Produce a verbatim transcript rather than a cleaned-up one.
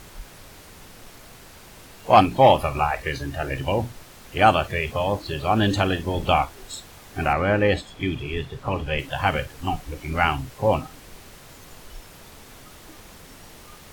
One-fourth of life is intelligible. The other three-fourths is unintelligible darkness, and our earliest duty is to cultivate the habit of not looking round the corner.